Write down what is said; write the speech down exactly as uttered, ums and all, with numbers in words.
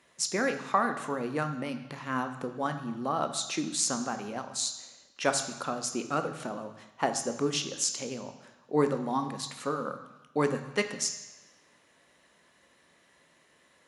It's very hard for a young mink to have the one he loves choose somebody else, just because the other fellow has the bushiest tail, or the longest fur, or the thickest